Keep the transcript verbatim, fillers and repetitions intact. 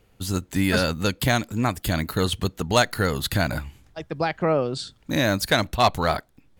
Was that the uh, the count? Not the Counting Crows, but the Black Crowes, kind of like the Black Crowes. Yeah, it's kind of pop rock.